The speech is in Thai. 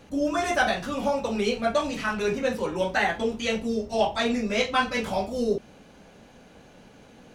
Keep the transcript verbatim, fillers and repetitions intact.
กูไม่ได้จะแบ่งครึ่งห้องตรงนี้มันต้องมีทางเดินที่เป็นส่วนรวมแต่ตรงเตียงกูออกไปหนึ่งเมตรมันเป็นของกู